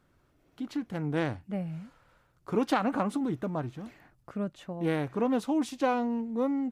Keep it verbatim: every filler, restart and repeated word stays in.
끼칠 텐데 네. 그렇지 않은 가능성도 있단 말이죠. 그렇죠. 예, 그러면 서울시장은